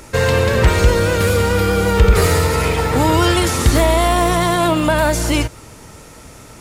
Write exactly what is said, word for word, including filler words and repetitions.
Ulisema si